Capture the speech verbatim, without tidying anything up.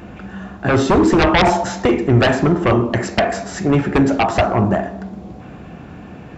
I assume Singapore's state investment firm expects significant upside on that.